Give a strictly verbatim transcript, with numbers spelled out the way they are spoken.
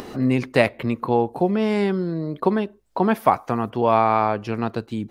Nel tecnico, come mhmm, come com'è fatta una tua giornata tip